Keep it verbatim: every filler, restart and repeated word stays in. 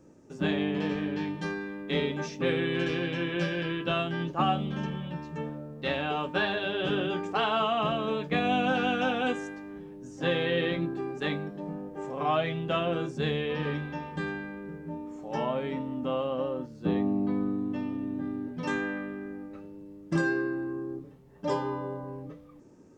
Sing in schnöden Tand der Welt vergesst. Singt, singt, Freunde, singt, Freunde, singt.